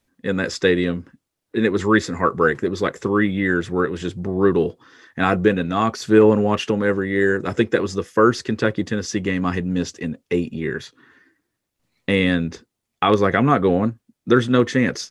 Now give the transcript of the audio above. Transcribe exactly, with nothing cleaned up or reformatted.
in that stadium. And it was recent heartbreak. It was like three years where it was just brutal. And I'd been to Knoxville and watched them every year. I think that was the first Kentucky-Tennessee game I had missed in eight years. And I was like, I'm not going. There's no chance.